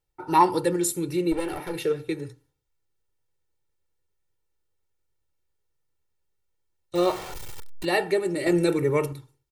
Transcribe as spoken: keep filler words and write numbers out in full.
معاهم قدام الاسموديني باين او حاجه شبه كده. اه، لاعب جامد من ايام نابولي برضه.